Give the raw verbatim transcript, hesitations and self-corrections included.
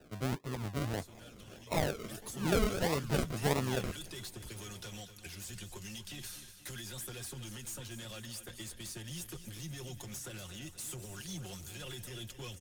Le texte prévoit notamment, je cite le communiqué, que les installations de médecins généralistes et spécialistes, libéraux comme salariés, seront libres vers les territoires